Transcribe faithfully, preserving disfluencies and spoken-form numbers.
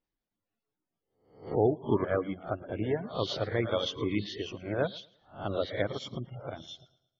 Fou coronel d'infanteria al servei de les Províncies Unides en les guerres contra França.